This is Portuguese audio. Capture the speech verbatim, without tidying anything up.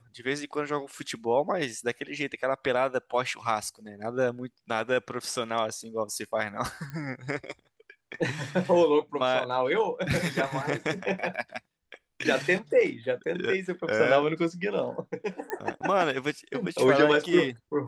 De vez em quando jogo futebol, mas daquele jeito, aquela pelada pós-churrasco, né? Nada muito, nada profissional assim, igual você faz, não. Ô, louco, profissional, mas... eu? Jamais. Já tentei, já tentei ser profissional, é... mas não consegui, não. Mano, eu vou te, eu vou te falar que... Pro,